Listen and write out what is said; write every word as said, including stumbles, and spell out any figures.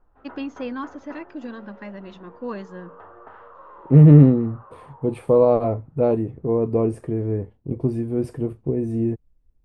E pensei, nossa, será que o Jonathan faz a mesma coisa? Uhum. Vou te falar, Dari, eu adoro escrever. Inclusive, eu escrevo poesia.